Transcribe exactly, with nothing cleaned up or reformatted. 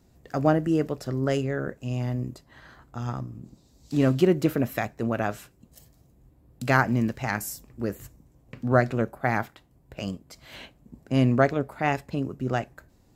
I want to be able to layer and, um, you know, get a different effect than what I've gotten in the past with regular craft paint. And regular craft paint would be like